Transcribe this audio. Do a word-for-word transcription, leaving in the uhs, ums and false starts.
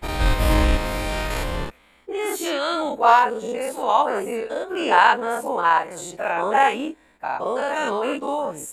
Neste ano, o quadro de pessoal vai ser ampliado nas comarcas de Tramandaí, Capão da Canoa e Torres.